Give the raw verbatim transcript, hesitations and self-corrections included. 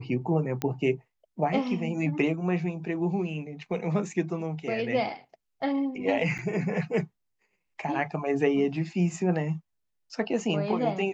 currículo, né? Porque vai que vem um emprego, mas vem um emprego ruim, né? Tipo, um negócio que tu não quer, pois né? é. E aí... Caraca, mas aí é difícil, né? Só que assim, pois pô, é. eu tenho,